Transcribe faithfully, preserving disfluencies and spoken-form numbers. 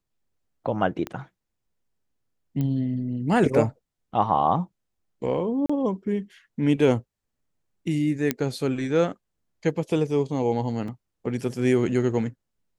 con maltita. Mm, ¿Y vos? Malta. Ajá. Papi. Mira, y de casualidad, ¿qué pasteles te gustan a vos más o menos? Ahorita te digo yo qué comí.